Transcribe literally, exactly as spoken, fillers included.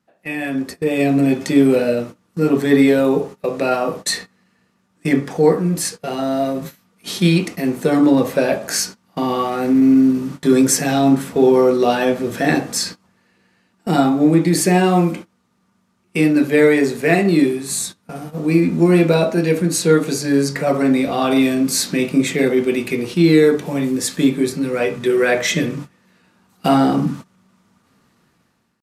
and today I'm going to do a little video about the importance of heat and thermal effects on doing sound for live events. Um, when we do sound in the various venues, uh, we worry about the different surfaces covering the audience, making sure everybody can hear, pointing the speakers in the right direction. Um,